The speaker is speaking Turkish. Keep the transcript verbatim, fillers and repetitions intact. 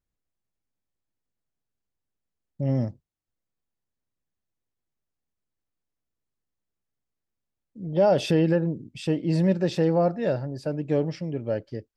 Hı. Ya şeylerin şey İzmir'de şey vardı ya hani sen de görmüşsündür belki.